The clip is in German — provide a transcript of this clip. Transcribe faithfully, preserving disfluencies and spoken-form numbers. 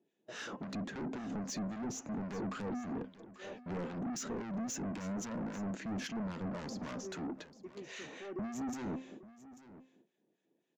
und die tötenden Zivilisten in der Ukraine, während Israel dies in Gaza in einem viel schlimmeren Ausmaß tut. Wie Sie sehen,